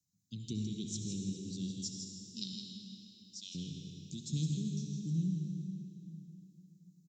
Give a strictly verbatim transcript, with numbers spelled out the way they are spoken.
And don't let it spoil your results. Yeah. So, be careful, you know?